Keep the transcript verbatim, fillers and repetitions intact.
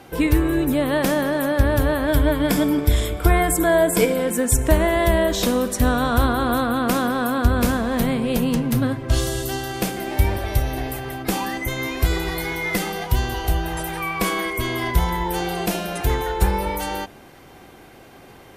Union. Christmas is a special time.